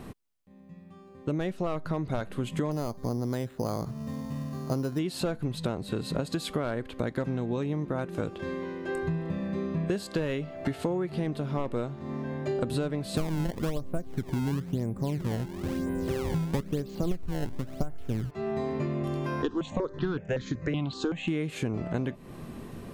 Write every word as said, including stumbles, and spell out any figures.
The Mayflower Compact was drawn up on the Mayflower. Under these circumstances, as described by Governor William Bradford. This day, before we came to harbour, observing some not well affected community and concord, but gave some appearance of faction, it was thought good there should be an association and a